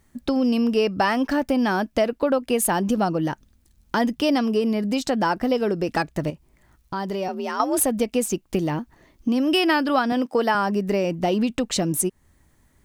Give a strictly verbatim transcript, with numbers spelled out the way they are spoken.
ಇವತ್ತು ನಿಮ್ಗೆ ಬ್ಯಾಂಕ್ ಖಾತೆನ ತೆರ್ಕೊಡೋಕೆ ಸಾಧ್ಯವಾಗೋಲ್ಲ. ಅದ್ಕೆ ನಮ್ಗೆ ನಿರ್ದಿಷ್ಟ ದಾಖಲೆಗಳು ಬೇಕಾಗ್ತವೆ, ಆದ್ರೆ ಅವ್ಯಾವೂ ಸದ್ಯಕ್ಕೆ ಸಿಗ್ತಿಲ್ಲ. ನಿಮ್ಗೇನಾದ್ರೂ ಅನನುಕೂಲ ಆಗಿದ್ರೆ ದಯ್ವಿಟ್ಟು ಕ್ಷಮ್ಸಿ.